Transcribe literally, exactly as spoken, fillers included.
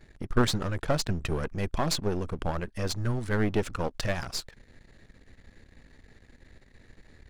A person unaccustomed to it may possibly look upon it as no very difficult task.